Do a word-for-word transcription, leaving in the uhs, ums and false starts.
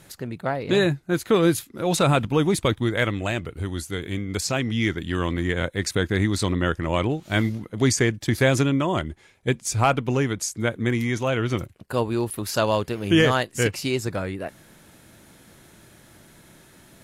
It's going to be great. Yeah. yeah, that's cool. It's also hard to believe. We spoke with Adam Lambert, who was the in the same year that you were on the uh, X Factor. He was on American Idol, and we said two thousand nine. It's hard to believe it's that many years later, isn't it? God, we all feel so old, don't we? Yeah, Nine, yeah. Six years ago, that